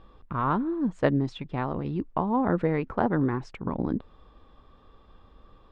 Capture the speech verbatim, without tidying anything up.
"Ah," said Mister Galloway, "you are very clever, Master Roland."